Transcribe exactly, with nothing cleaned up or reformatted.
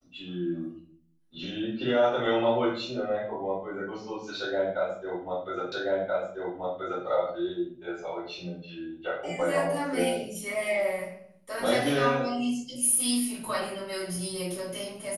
de, de criar também uma rotina, né, com alguma coisa. É gostoso você chegar em casa e ter alguma coisa, chegar em casa e ter alguma coisa para ver e ter essa rotina de, de acompanhar uma série. Exatamente, é. Então já Mas tem algo é, ali específico ali no meu dia que eu tenho que